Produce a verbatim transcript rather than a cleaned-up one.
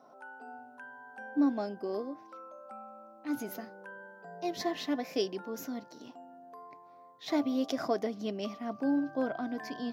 مامان گفت عزیزم امشب شب خیلی بزرگیه. شبیه که خدای مهربون قرآن رو تو این